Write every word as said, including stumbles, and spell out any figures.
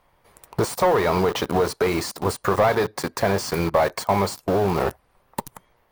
The story on which it was based was provided to Tennyson by Thomas Woolner.